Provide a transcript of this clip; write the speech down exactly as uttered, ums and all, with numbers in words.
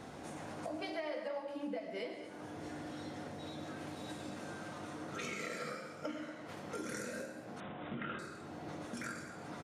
Kupię te The Walking Deady.